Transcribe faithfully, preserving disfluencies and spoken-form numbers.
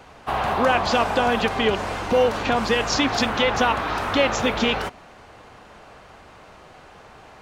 Wraps up Dangerfield. Ball comes out. Simpson gets up, gets the kick.